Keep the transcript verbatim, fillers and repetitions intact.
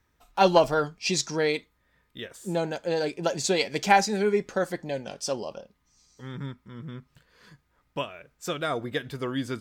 I love her. She's great. Yes. No, no, like, so yeah, the casting of the movie, perfect, no notes. I love it. Mm-hmm, mm-hmm. But, so now we get into the reasons